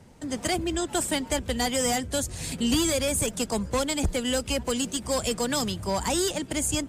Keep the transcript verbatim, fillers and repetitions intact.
De tres minutos frente al plenario de altos líderes que componen este bloque político económico. Ahí el presidente